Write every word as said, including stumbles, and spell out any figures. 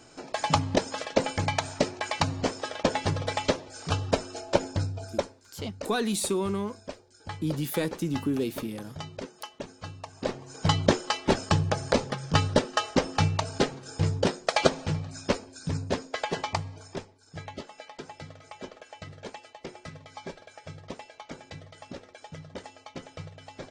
Sì. Quali sono i difetti di cui vai fiera?